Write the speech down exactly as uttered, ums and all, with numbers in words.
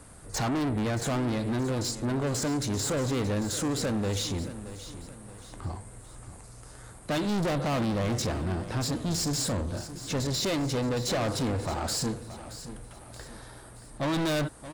场面比较庄严，能够能够升起受戒人殊胜的心。好，但依照道理来讲呢，它是一时受的，就是现前的教戒法师。我们呢